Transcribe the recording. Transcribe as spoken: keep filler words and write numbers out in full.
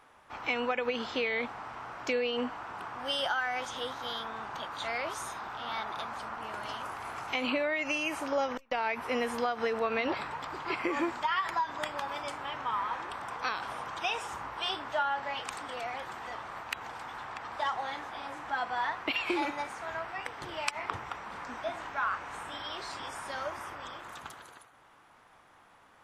And what are we here doing? We are taking pictures and interviewing. And who are these lovely dogs and this lovely woman? um, that lovely woman is my mom. Oh. This big dog right here, the, that one is Bubba. And this one over here is Roxy. She's so sweet.